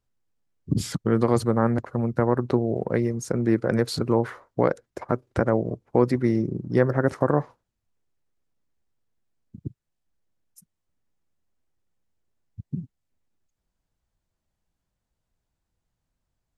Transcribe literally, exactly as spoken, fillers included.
بس كل ده غصب عنك، فاهم؟ انت برضه أي إنسان بيبقى نفسه اللي هو في وقت حتى لو فاضي بيعمل حاجة تفرح.